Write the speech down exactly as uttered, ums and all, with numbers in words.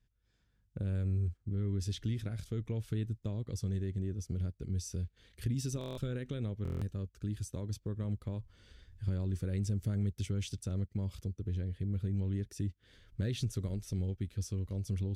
Ähm, weil es ist gleich recht viel gelaufen jeden Tag, also nicht irgendwie, dass wir hätten müssen Krisensachen regeln, aber wir hatten halt gleich ein Tagesprogramm gehabt. Ich habe ja alle Vereinsempfänge mit der Schwester zusammen gemacht und da bist du eigentlich immer ein bisschen involviert gewesen. Meistens so ganz am Abend, also ganz am Schluss